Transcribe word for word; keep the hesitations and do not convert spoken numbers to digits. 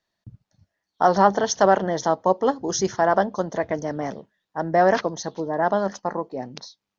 Els altres taverners del poble vociferaven contra Canyamel, en veure com s'apoderava dels parroquians.